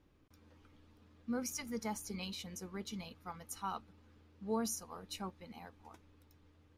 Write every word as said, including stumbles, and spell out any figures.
Most of the destinations originate from its hub, Warsaw Chopin Airport.